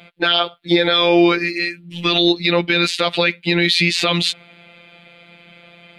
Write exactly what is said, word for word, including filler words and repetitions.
up, you know, little, you know, bit of stuff like, you know, you see some